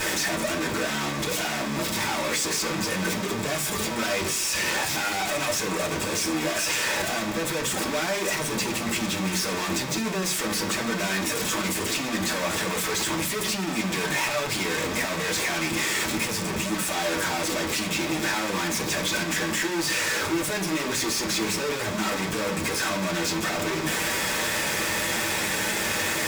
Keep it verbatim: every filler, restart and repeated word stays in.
have underground um, power systems, and that's right, uh, and also other places in the U S Um, but why has it taken P G E so long to do this? From September ninth, twenty fifteen until October first, twenty fifteen, we endured hell here in Calaveras County because of the Butte fire caused by P G E power lines that touched untrimmed trees. We have friends and neighbors who six years later have not rebuilt because homeowners and property